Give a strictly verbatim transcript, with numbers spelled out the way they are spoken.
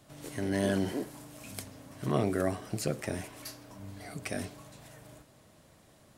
And then, come on girl, it's okay. You're okay.